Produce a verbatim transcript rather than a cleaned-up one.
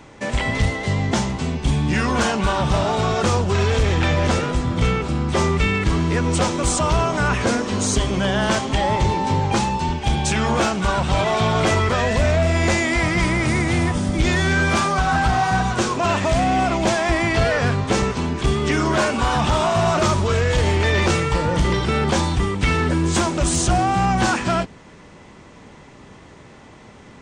You ran my heart away. It took the song I heard you sing that day to run my heart away. You ran my heart away, yeah. You ran my heart away. It took the song I heard.